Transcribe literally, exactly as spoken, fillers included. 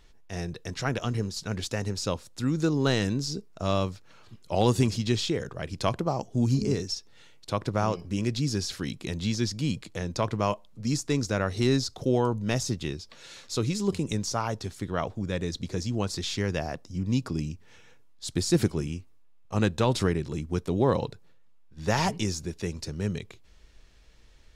and, and trying to un him, understand himself through the lens of all the things he just shared, right? He talked about who he is. He talked about being a Jesus freak and Jesus geek, and talked about these things that are his core messages. So he's looking inside to figure out who that is, because he wants to share that uniquely, specifically, unadulteratedly with the world. That is the thing to mimic.